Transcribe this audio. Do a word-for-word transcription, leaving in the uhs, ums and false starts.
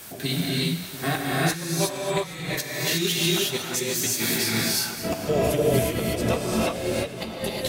P